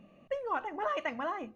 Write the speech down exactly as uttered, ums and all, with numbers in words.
จริงเหรอแต่งเมื่อไหร่แต่งเมื่อไหร่